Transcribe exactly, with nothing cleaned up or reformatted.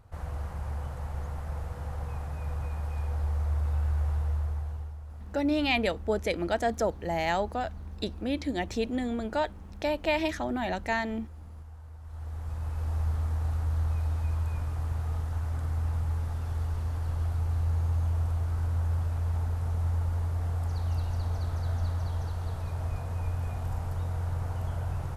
ก็นี่ไงเดี๋ยวโปรเจกต์มันก็จะจบแล้วก็อีกไม่ถึงอาทิตย์นึงมึงก็แก้แก้ให้เขาหน่อยแล้วกัน